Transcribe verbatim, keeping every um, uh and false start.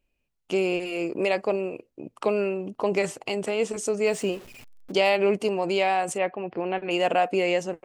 que, mira, con, con, con que ensayes estos días y ya el último día sea como que una leída rápida y ya solo